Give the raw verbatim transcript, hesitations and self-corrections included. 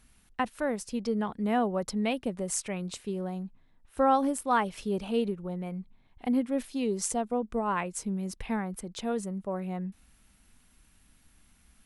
At first he did not know what to make of this strange feeling, for all his life he had hated women, and had refused several brides whom his parents had chosen for him.